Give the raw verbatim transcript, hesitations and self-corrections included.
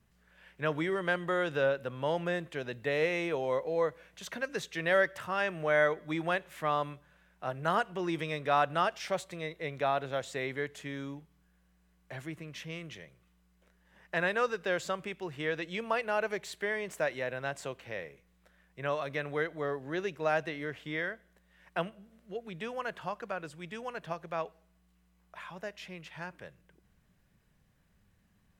You know, we remember the, the moment or the day or, or just kind of this generic time where we went from uh, not believing in God, not trusting in, in God as our Savior, to everything changing. And I know that there are some people here that you might not have experienced that yet, and that's okay. You know, again, we're, we're really glad that you're here. And what we do want to talk about is we do want to talk about how that change happened.